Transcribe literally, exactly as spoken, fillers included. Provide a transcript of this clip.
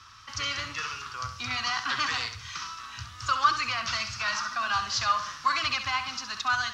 David? Get him in the door. You hear that? They're big. So once again, thanks guys for coming on the show. We're going to get back into the Twilight